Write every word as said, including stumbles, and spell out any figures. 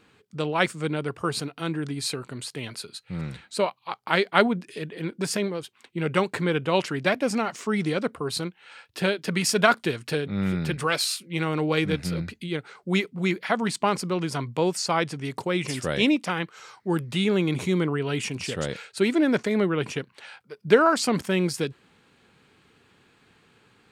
the life of another person under these circumstances. Hmm. So I, I would, and the same was, you know, don't commit adultery. That does not free the other person to to be seductive, to mm. to dress, you know, in a way that's, mm-hmm. you know, we, we have responsibilities on both sides of the equation. Right. Anytime we're dealing in human relationships. Right. So even in the family relationship, there are some things that